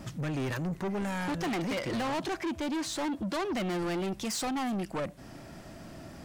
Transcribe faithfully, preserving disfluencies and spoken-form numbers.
va liderando un poco la... Justamente, la los otros criterios son dónde me duele, en qué zona de mi cuerpo.